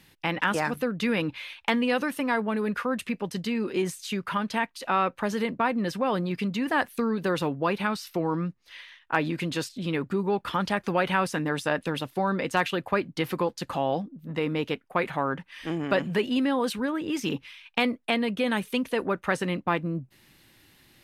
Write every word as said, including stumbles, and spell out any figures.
and ask yeah. what they're doing. And the other thing I want to encourage people to do is to contact uh, President Biden as well. And you can do that through, there's a White House form. Uh, you can just, you know, Google contact the White House, and there's a there's a form. It's actually quite difficult to call. They make it quite hard. Mm-hmm. But the email is really easy. And and again, I think that what President Biden